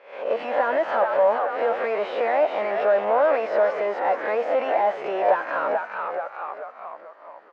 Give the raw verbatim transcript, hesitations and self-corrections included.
If you found this helpful, feel free to share it and enjoy more resources at gray city S D dot com.